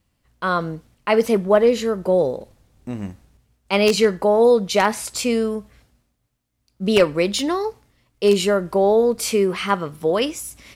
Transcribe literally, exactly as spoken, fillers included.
Um, I would say, what is your goal? Mm-hmm. And is your goal just to be original? Is your goal to have a voice?